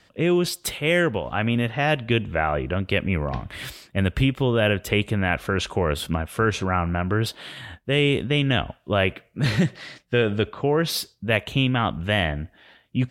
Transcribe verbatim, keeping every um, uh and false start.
It was terrible. I mean, it had good value, don't get me wrong. And the people that have taken that first course, my first round members, they they know. Like the the course that came out then, you